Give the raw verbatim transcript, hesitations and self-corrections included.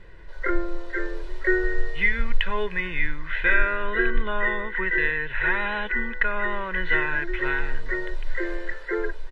You told me you fell in love with it, hadn't gone as I planned.